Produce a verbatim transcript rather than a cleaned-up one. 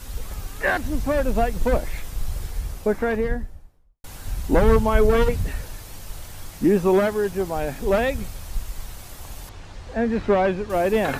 That's as hard as I can push. Push right here. Lower my weight. Use the leverage of my leg. And just rise it right in.